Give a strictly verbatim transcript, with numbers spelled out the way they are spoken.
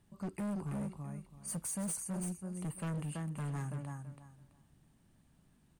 Iroquois successfully defended their land.